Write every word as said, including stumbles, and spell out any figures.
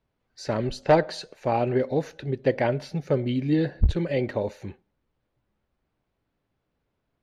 Samstags fahren wir oft mit der ganzen Familie zum Einkaufen.